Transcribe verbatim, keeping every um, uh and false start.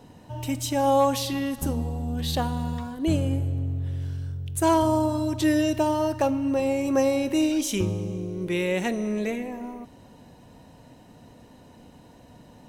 铁锹是做啥呢？早知道干妹妹的心变了。